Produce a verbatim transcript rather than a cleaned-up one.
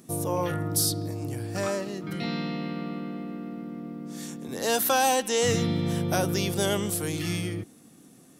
thoughts in your head. And if I did, I'd leave them for you.